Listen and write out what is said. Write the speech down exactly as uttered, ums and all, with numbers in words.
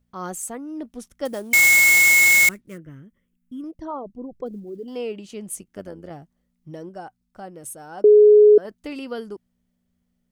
ಆ ಸಣ್ ಪುಸ್ತಕದ್ ಅಂಗ್ಡಿ ಲಾಟ್‌ನ್ಯಾಗ ಇಂಥಾ ಅಪರೂಪದ್ ಮೊದಲ್ನೇ ಎಡಿಷನ್ ಸಿಕ್ಕದಂದ್ರ ನಂಗ ಕನಸ ತಿಳಿವಲ್ದು.